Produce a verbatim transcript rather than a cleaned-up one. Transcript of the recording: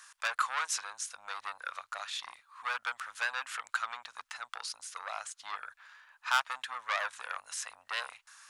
By coincidence, the maiden of Akashi, who had been prevented from coming to the temple since the last year, happened to arrive there on the same day.